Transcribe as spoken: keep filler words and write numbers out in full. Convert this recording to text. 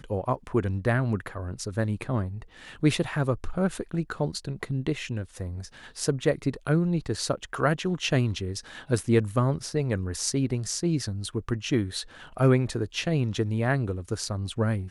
or upward and downward currents of any kind. We should have a perfectly constant condition of things, subjected only to such gradual changes as the advancing and receding seasons would produce, owing to the change in the angle of the sun's rays.